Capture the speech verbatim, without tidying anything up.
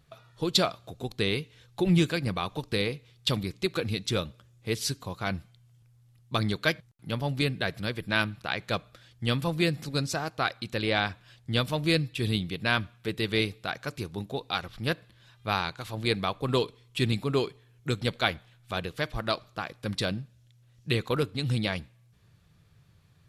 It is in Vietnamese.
hỗ trợ của quốc tế cũng như các nhà báo quốc tế trong việc tiếp cận hiện trường hết sức khó khăn. Bằng nhiều cách, nhóm phóng viên Đài Tiếng nói Việt Nam tại Ai Cập, nhóm phóng viên thông tấn xã tại Italia, nhóm phóng viên truyền hình Việt Nam vê tê vê tại các tiểu vương quốc Ả Rập Thống Nhất và các phóng viên báo quân đội, truyền hình quân đội được nhập cảnh và được phép hoạt động tại Tâm Chấn để có được những hình ảnh